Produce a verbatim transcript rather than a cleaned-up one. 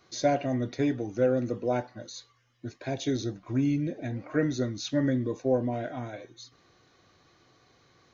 sat on the table there in the blackness, with patches of green and crimson swimming before my eyes.